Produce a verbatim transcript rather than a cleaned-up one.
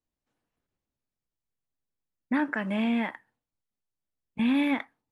なんかね、ね。